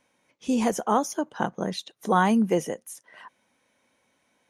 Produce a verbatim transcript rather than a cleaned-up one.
He has also published "Flying Visits".